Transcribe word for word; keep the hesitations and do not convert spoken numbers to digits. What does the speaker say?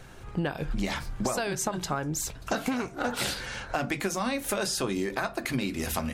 No. Yeah. Well, so sometimes. Okay. okay. Uh, because I first saw you at the Comedia, funnily